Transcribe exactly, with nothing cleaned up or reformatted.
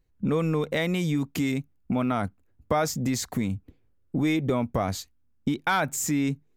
no know any U K monarch pass dis queen wey don pass. E add say